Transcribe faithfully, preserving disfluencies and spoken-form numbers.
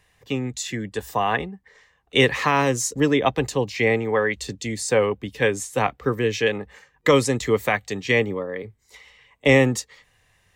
to define. It has really up until January to do so because that provision goes into effect in January. And